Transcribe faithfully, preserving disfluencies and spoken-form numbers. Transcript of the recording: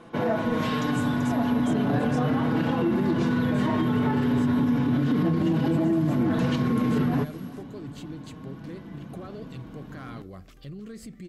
Un poco de chile chipotle licuado en poca agua. En un recipiente